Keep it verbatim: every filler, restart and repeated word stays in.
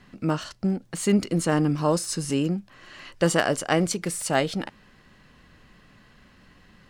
machten, sind in seinem Haus zu sehen, das er als einziges Zeichen